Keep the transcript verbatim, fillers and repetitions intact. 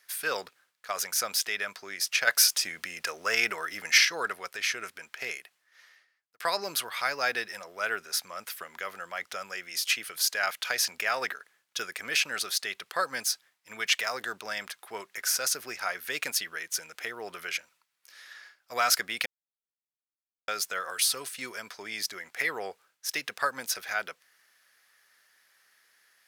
filled, causing some state employees' checks to be delayed or even short of what they should have been paid. The problems were highlighted in a letter this month from Governor Mike Dunleavy's Chief of Staff Tyson Gallagher to the commissioners of state departments, in which Gallagher blamed, quote, excessively high vacancy rates in the payroll division. Alaska Beacon says there are so few employees doing payroll, state departments have had to